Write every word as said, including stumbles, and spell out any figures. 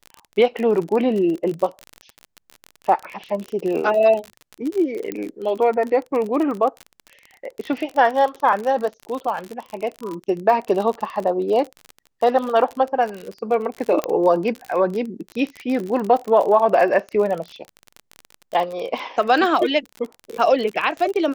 بياكلوا رجول ال- البط. فعارفه انت ال... اه. إيه الموضوع ده بياكلوا رجول البط. شوفي احنا عندنا مثلا عندنا بسكوت وعندنا حاجات بتتباع كده اهو كحلويات. فلما اروح مثلا السوبر ماركت واجيب واجيب كيس فيه رجول بط واقعد ازقز فيه وانا ماشيه يعني. طب انا هقول لك هقول لك عارفه انت لما